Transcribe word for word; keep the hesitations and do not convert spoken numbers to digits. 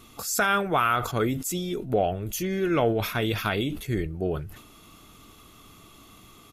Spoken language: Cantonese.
生話佢知皇珠路係喺屯門